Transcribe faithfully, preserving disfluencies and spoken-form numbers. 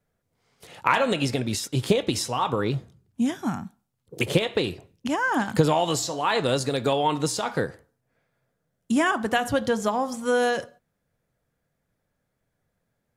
I don't think he's going to be, he can't be slobbery. Yeah. It can't be. Yeah. Because all the saliva is going to go onto the sucker. Yeah, but that's what dissolves the...